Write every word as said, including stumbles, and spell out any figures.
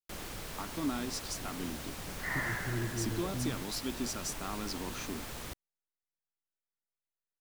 Ako nájsť stabilitu? Situácia vo svete sa stále zhoršuje.